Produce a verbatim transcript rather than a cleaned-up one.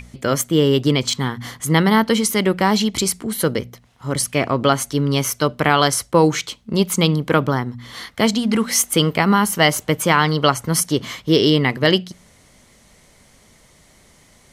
Bytost je jedinečná. Znamená to, že se dokáží přizpůsobit. Horské oblasti, město, prales, poušť, nic není problém. Každý druh scinka má své speciální vlastnosti, je i jinak veliký.